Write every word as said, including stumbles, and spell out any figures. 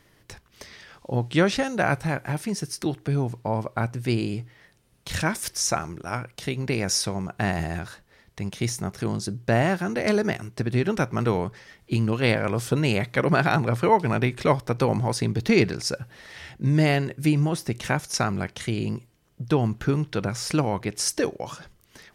Och jag kände att här, här finns ett stort behov av att vi kraftsamlar kring det som är den kristna trons bärande element. Det betyder inte att man då ignorerar eller förnekar de här andra frågorna. Det är klart att de har sin betydelse. Men vi måste kraftsamla kring de punkter där slaget står.